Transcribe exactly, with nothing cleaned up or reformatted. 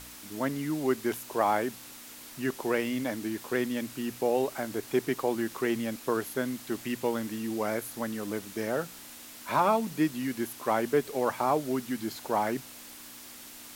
When you would describe Ukraine and the Ukrainian people and the typical Ukrainian person to people in the U S when you lived there, how did you describe it, or how would you describe